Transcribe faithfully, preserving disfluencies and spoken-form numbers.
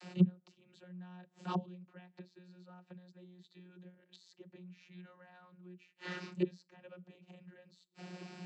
I know teams are not following practices as often as they used to. They're skipping shoot around, which is kind of a big hindrance.